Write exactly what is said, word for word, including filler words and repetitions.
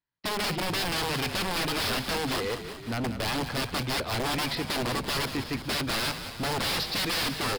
ಹಿಂದೆ ನಾವು ರಿಟರ್ನ್ ಮಾಡಿದ ರಿಟರ್ನ್ಗೆ ನಾನು ಬ್ಯಾಂಕ್ ಖಾತೆಗೆ ಅನಿರೀಕ್ಷಿತ ಮರುಪಾವತಿ ಸಿಕ್ಕಿದಾಗ ನಂಗೆ ಆಶ್ಚರ್ಯ ಆಯ್ತು.